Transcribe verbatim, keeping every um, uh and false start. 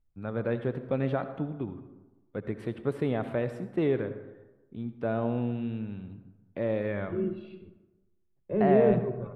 Na verdade, a gente vai ter que planejar tudo. Vai ter que ser tipo assim, a festa inteira. Então, é, Ixi, é mesmo, é, cara.